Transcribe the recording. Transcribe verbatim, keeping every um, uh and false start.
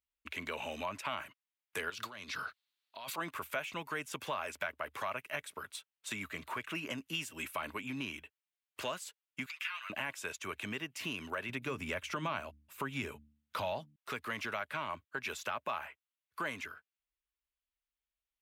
can go home on time. There's Grainger, offering professional-grade supplies backed by product experts so you can quickly and easily find what you need. Plus, you can count on access to a committed team ready to go the extra mile for you. Call, click Grainger dot com, or just stop by. Grainger,